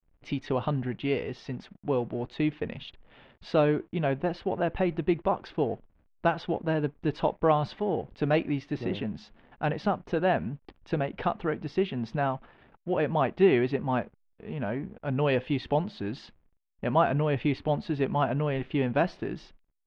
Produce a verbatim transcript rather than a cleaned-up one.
to one hundred years since World War Two finished. So, you know, that's what they're paid the big bucks for. That's what they're the, the top brass for, to make these decisions. Yeah. And it's up to them to make cutthroat decisions. Now, what it might do is it might, you know, annoy a few sponsors. It might annoy a few sponsors. It might annoy a few investors.